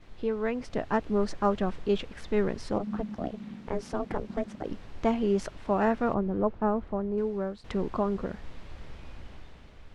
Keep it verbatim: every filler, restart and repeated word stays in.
He wrings the utmost out of each experience so quickly and so completely that he is forever on the lookout for new worlds to conquer.